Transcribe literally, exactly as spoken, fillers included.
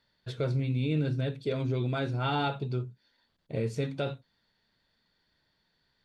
com as meninas, né? Porque é um jogo mais rápido, é, sempre tá